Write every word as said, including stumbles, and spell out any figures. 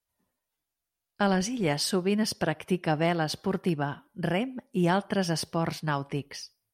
A les illes sovint es practica vela esportiva, rem i altres esports nàutics.